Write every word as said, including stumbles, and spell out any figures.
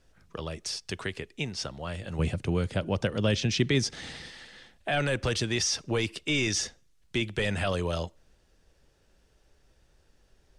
relates to cricket in some way, and we have to work out what that relationship is. Our Nerd Pledger this week is Big Ben Halliwell.